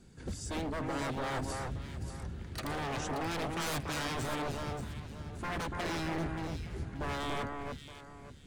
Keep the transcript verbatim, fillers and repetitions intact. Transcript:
single bed costs twenty-five thousand dollars for the pound.